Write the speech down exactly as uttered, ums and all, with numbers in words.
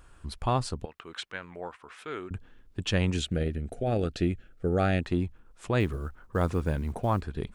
it's possible to expend more for food, the change is made in quality, variety, flavor, rather than in quantity.